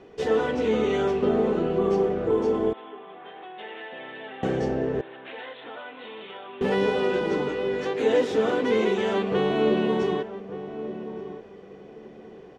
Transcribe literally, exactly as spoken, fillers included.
Kesho ni ya Mungu.